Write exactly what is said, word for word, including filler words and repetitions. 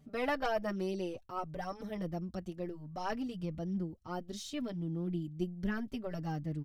ಬೆಳಗಾದ ಮೇಲೆ ಆ ಬ್ರಾಹ್ಮಣ ದಂಪತಿಗಳು ಬಾಗಿಲಿಗೆ ಬಂದು ಆ ದೃಶ್ಯವನ್ನು ನೋಡಿ ದಿಗ್ಭ್ರಾಂತಿಗೊಳಗಾದರು.